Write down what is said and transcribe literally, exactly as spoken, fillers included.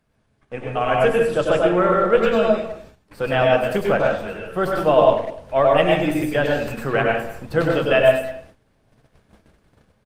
It, on our tzitz, it's just like we were originally. So now that's two questions. First of all, are any of these suggestions correct in terms of that